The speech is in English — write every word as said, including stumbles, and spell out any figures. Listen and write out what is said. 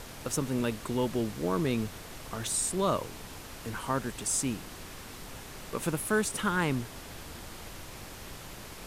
of something like global warming are slow and harder to see. But for the first time,